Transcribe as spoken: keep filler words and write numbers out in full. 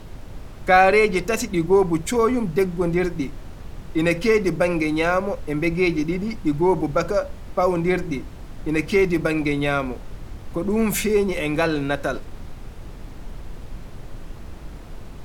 kaareeje tati ɗi goo bo cooyum deggondirɗi ina keedi baŋnge ñaamo e mbegeeje ɗiɗi ɗi goo bo baka pawdirɗi ina keedi baŋnge ñaamo ko ɗum feeñi e ngal natal